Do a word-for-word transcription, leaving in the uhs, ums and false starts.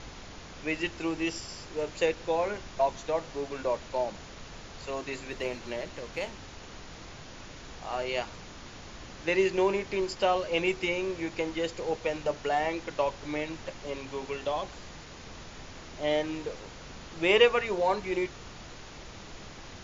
visit through this website called talks dot google dot com. So this is with the internet. Okay. Uh, yeah. There is no need to install anything. You can just open the blank document in Google Docs, and wherever you want, you need